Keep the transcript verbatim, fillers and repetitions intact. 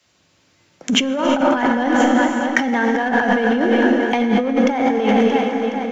Jurong Apartments, Kananga Avenue, and Boon Tat Lane.